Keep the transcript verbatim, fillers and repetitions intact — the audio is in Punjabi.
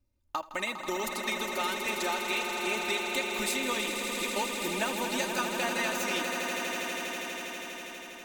ਆਪਣੇ ਦੋਸਤ ਦੀ ਦੁਕਾਨ ਤੇ ਜਾ ਕੇ ਇਹ ਦੇਖ ਕੇ ਖੁਸ਼ੀ ਹੋਈ ਕਿ ਉਹ ਕਿੰਨਾ ਵਧੀਆ ਕੰਮ ਕਰ ਰਿਹਾ ਸੀ।